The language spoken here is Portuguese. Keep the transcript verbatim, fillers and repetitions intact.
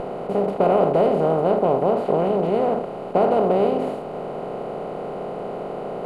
Tem que esperar dez anos, né, para avanço. Hoje em dia, cada mês